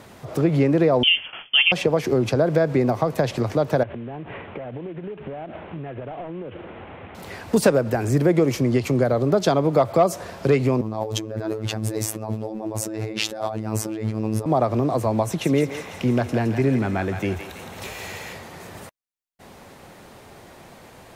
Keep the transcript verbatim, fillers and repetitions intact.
attığı yeni real yavaş-yavaş ölkələr və beynəlxalq təşkilatlar tərəfindən qəbul edilir və nəzərə alınır. Bu səbəbdən zirvə görüşünün yekun qərarında Cənubi Qafqaz regionuna, o cümlədən ölkəmizə istinadın olmaması, heç də alyansın regionumuza marağının azalması kimi qiymətləndirilməməlidir.